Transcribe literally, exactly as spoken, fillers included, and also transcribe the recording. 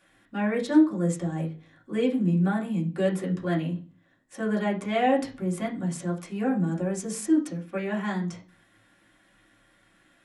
My rich uncle has died, leaving me money and goods in plenty, so that I dare to present myself to your mother as a suitor for your hand."